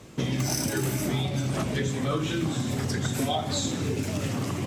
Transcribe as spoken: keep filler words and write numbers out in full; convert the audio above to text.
Your feet, fixing motions, six squats.